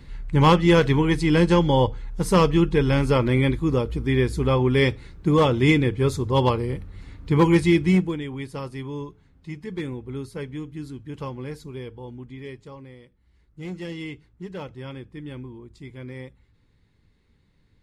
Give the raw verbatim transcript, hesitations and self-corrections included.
မြန်မာပြည်ဟာဒီမိုကရေစီလမ်းကြောင်းမှာအစပြုတက်လန်းစာနိုင်ငံတစ်ခုသာဖြစ်သေးတယ်ဆိုတာကိုလည်းသူကလေးနဲ့ပြောဆိုသွားပါတယ်ဒီမိုကရေစီအသီးပွင့်တွေဝေစာစီဖို့ဒီတစ်ပင်ကိုဘယ်လိုစိုက်ပျိုးပြုစုပြုထောင်မလဲဆိုတဲ့ပေါ်မူတည်တဲ့အကြောင်းနဲ့ငြိမ်းချမ်းရေးမြစ်တာတရားနဲ့တည်မြဲမှုကိုအခြေခံတဲ့